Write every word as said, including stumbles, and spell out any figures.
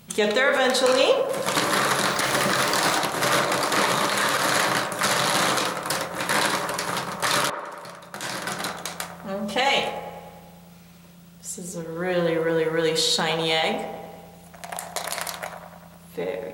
Get there eventually. Okay. This is a really, really, really shiny egg. Very